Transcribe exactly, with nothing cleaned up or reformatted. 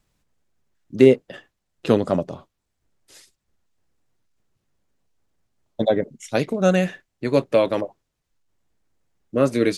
で、今日の蒲田。だけど最高だね。よかったわ、蒲田。マジで嬉